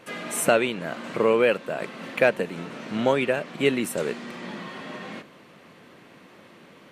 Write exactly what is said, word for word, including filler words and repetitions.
Sabina, Roberta, Catherine, Moira y Elizabeth.